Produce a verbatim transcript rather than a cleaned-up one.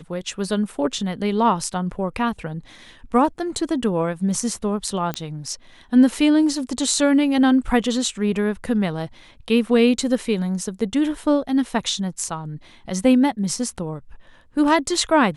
which was unfortunately lost on poor Catherine, brought them to the door of Missus Thorpe's lodgings, and the feelings of the discerning and unprejudiced reader of Camilla gave way to the feelings of the dutiful and affectionate son as they met Missus Thorpe, who had described